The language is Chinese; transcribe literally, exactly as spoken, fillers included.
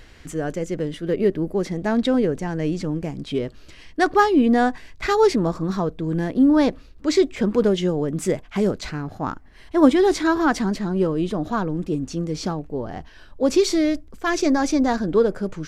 只要在这本书的阅读过程当中有这样的一种感觉。那关于呢它为什么很好读呢？因为不是全部都只有文字，还有插画。哎，我觉得插画常常有一种画龙点睛的效果。哎，我其实发现到现在很多的科普